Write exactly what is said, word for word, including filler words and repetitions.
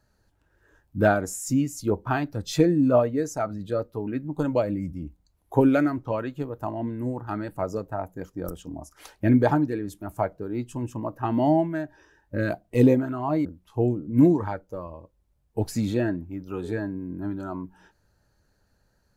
در سی سی و پنج تا چهل لایه سبزیجات تولید میکنیم با ال ای دی. کلا هم تاریکه و تمام نور همه فضا تحت اختیار شماست. یعنی به همین دلیل میگن فکتوری، چون شما تمام المنت‌های نور، حتی اکسیژن، هیدروژن، نمیدونم